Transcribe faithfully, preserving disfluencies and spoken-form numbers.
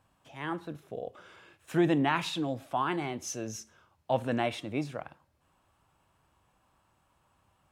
accounted for through the national finances of the nation of Israel.